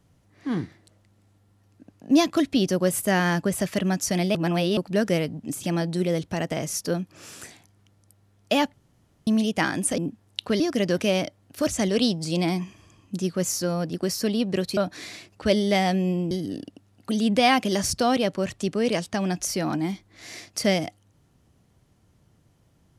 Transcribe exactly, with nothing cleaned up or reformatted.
Mm. Mi ha colpito questa, questa affermazione. Lei, Emanuele, book blogger, si chiama Giulia del Paratesto. E a in militanza, io credo che forse all'origine di questo, di questo libro c'è quel, um, l'idea che la storia porti poi in realtà un'azione. Cioè,